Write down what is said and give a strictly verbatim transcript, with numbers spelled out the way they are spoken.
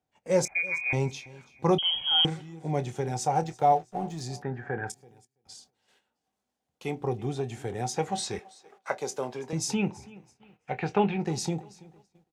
é simplesmente produzir uma diferença radical onde existem diferenças. Quem produz a diferença é você. A questão trinta e cinco. A questão trinta e cinco